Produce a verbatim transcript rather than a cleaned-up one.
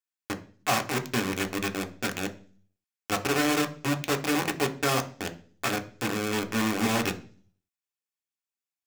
A určitě bude to takhle. Za prvé rok podporu i podcasty, ale to je můdy.